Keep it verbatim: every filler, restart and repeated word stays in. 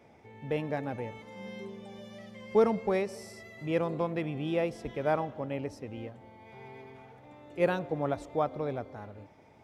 vengan a ver. Fueron pues, vieron dónde vivía y se quedaron con él ese día. Eran como las cuatro de la tarde.